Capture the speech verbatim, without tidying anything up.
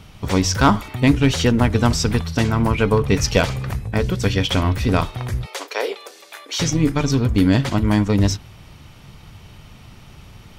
wojska. Większość jednak dam sobie tutaj na Morze Bałtyckie. Ale tu coś jeszcze mam, chwila. Okej. Okay. My się z nimi bardzo lubimy. Oni mają wojnę z